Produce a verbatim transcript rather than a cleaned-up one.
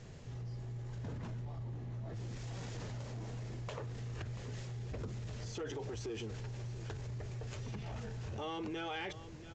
Surgical precision. Um, no, actually.